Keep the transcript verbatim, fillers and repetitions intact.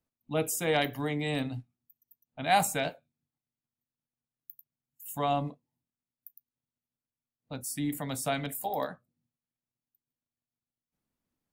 let's say I bring in an asset from, let's see, from assignment four.